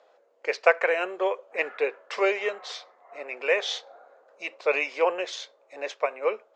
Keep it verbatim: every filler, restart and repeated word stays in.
que está creando entre trillions en inglés y trillones en español.